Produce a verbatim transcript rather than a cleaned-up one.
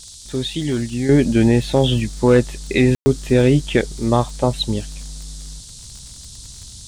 C'est aussi le lieu de naissance du poète ésotérique Martin Smirk.